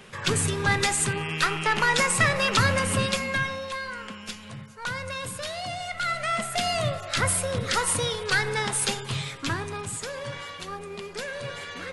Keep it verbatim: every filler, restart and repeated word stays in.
ಹುಸಿ ಮನಸ್ಸು ಅಂತ ಮನಸನೆ ಮನಸ್ಸಿನಲ್ಲ ಮನಸ್ಸೇ ಮನಸ್ಸೇ ಹಸಿ ಹಸಿ ಮನಸ್ಸೇ